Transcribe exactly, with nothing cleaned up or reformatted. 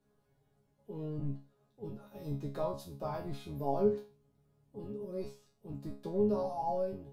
und, und in den ganzen Bayerischen Wald und alles und die Donauauen.